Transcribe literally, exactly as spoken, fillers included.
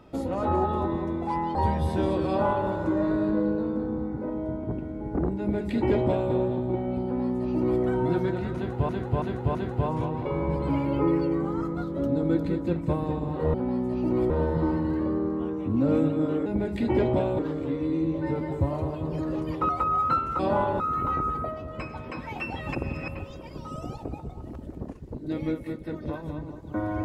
Salaud, tu seras, ne me quitte pas, ne me quitte pas, ne pas, ne pas, ne pas, ne me quitte pas, ne, ne me quitte pas, ne me quitte pas. Ah. Ne me quitte pas.